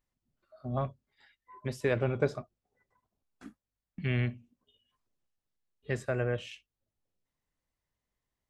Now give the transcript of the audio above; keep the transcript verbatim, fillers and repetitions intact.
اه، ميسي ألفين وتسعة. امم اسأل يا باشا.